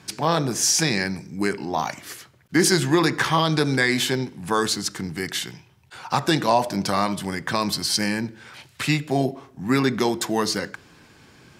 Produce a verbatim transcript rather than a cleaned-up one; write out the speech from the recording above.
respond to sin with life. This is really condemnation versus conviction. I think oftentimes when it comes to sin, people really go towards that